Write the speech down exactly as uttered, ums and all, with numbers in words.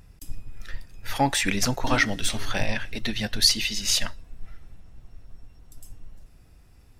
Frank suit les encouragements de son frère et devient aussi physicien.